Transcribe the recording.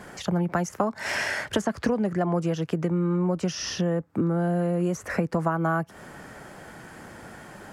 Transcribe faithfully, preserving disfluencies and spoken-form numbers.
Szanowni Państwo, w czasach trudnych dla młodzieży, kiedy młodzież jest hejtowana,